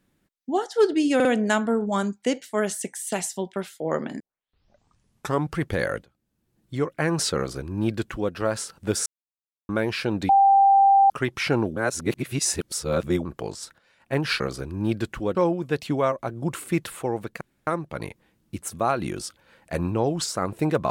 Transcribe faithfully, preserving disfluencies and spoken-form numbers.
What would be your number one tip for a successful performance? Come prepared. Your answers need to address the mentioned description as examples. Answers need to show that you are a good fit for the company, its values, and know something about